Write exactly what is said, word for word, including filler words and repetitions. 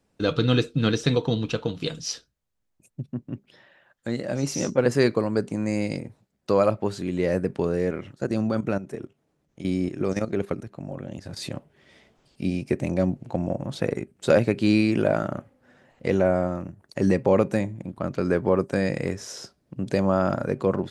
verdad, pues no les, no les tengo como mucha confianza. Oye, a mí sí me parece que Colombia tiene todas las posibilidades de poder, o sea, tiene un buen plantel. Y lo único que le falta es como organización. Y que tengan como, no sé, sabes que aquí la, el, ah, el deporte, en cuanto al deporte, es un tema de corrupción